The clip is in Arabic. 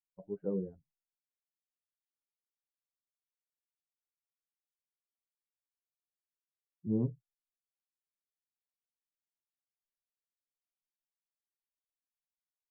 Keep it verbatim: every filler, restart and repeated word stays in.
معرفوش قوي يعني. مم.